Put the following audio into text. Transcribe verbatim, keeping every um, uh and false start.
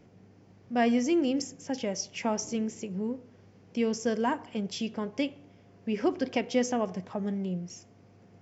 by using names such as Choor Singh Sidhu Teo Ser Luck and Chee Kong Tet we hope to capture some of the common names